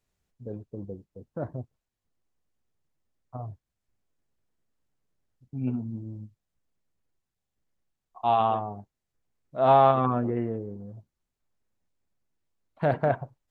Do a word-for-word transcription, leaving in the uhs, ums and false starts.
बिल्कुल बिल्कुल। हाँ। हम्म। हाँ हाँ, ये ये ये